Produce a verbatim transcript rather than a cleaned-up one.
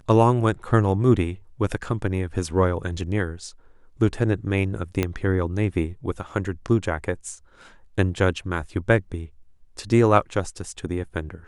Along went Colonel Moody with a company of his Royal Engineers, Lieutenant Mayne of the Imperial Navy with a hundred bluejackets, and Judge Matthew Begbie, to deal out justice to the offenders.